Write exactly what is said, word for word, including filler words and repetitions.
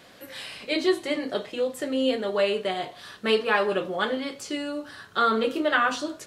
It just didn't appeal to me in the way that maybe I would have wanted it to. Um, Nicki Minaj looked